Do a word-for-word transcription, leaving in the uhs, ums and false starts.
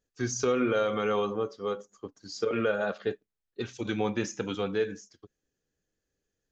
tout seul, là, malheureusement, tu vois, tu te trouves tout seul. Là. Après, il faut demander si tu as besoin d'aide. Si tu-